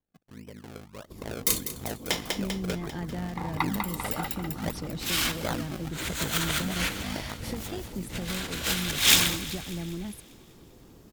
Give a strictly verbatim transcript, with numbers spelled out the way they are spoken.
من آذار مارس ألفين وخمسة وعشرين أو أيام عيد الفطر المبارك، فكيف نستغل الأمر الجعل مناسب